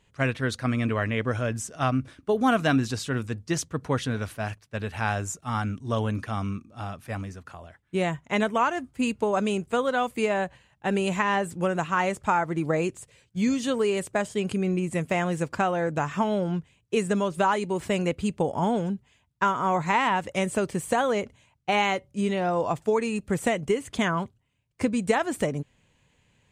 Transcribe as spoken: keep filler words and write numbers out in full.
predators coming into our neighborhoods. Um, but one of them is just sort of the disproportionate effect that it has on low-income uh, families of color. Yeah, and a lot of people, I mean, Philadelphia, I mean, has one of the highest poverty rates. Usually, especially in communities and families of color, the home is the most valuable thing that people own uh, or have. And so to sell it at, you know, a forty percent discount could be devastating.